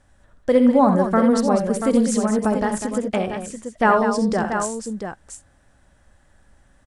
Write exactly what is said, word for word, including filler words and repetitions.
But in one the farmer's wife was sitting surrounded by baskets of eggs, fowls and ducks.